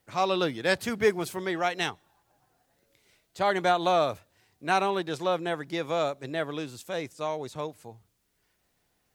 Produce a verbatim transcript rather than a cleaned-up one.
Hallelujah. That's two big ones for me right now. Talking about love. Not only does love never give up and never loses faith, it's always hopeful.